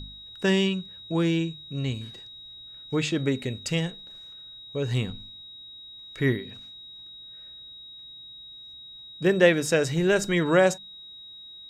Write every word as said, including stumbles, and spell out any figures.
everything we need. We should be content with Him. Period. Then David says, He lets me rest